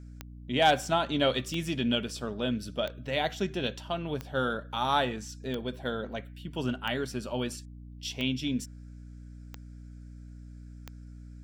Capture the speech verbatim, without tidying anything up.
Yeah, it's not, you know, it's easy to notice her limbs, but they actually did a ton with her eyes, uh, with her, like, pupils and irises always changing.